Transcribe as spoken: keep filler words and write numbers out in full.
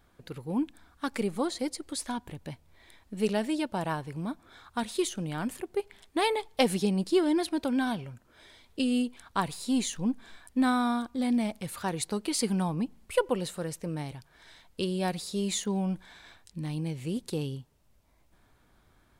λειτουργούν ακριβώς έτσι όπως θα έπρεπε. Δηλαδή, για παράδειγμα, αρχίσουν οι άνθρωποι να είναι ευγενικοί ο ένας με τον άλλον ή αρχίσουν να λένε ευχαριστώ και συγγνώμη πιο πολλές φορές τη μέρα ή αρχίσουν να είναι δίκαιοι.